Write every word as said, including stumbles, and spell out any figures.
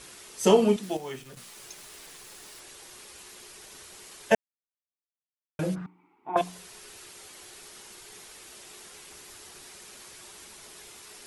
são muito boas, né?